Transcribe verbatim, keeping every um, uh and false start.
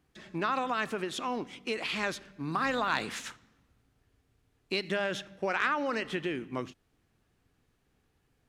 not a life of its own. It has my life. It does what I want it to do most.